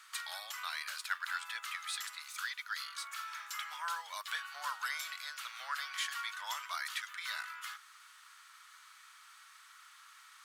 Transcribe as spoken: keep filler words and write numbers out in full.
all night as temperatures dip to sixty-three degrees. Tomorrow, a bit more rain in the morning, should be gone by two p.m.